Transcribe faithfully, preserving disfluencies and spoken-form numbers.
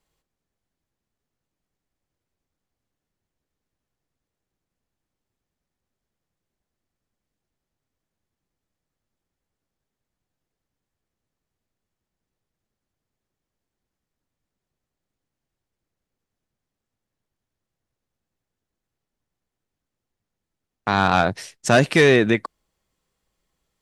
Ah, sabes que de, de